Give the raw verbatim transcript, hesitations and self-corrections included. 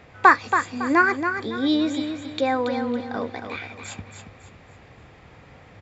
But it's not easy going over that.